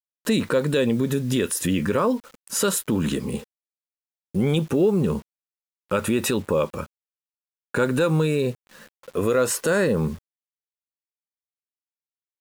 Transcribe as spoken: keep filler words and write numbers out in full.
Ты когда-нибудь в детстве играл со стульями? Не помню, ответил папа. Когда мы вырастаем,